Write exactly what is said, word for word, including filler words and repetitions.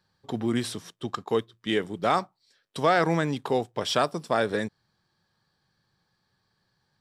Борисов тук, който пие вода. Това е Румен Николов Пашата, това е Венци